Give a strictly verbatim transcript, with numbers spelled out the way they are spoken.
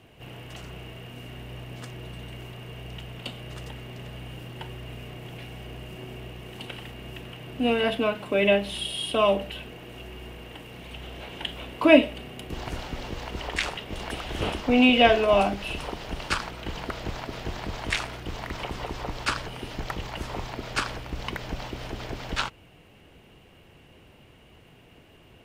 No, that's not clay, that's salt. Clay! We need that lot.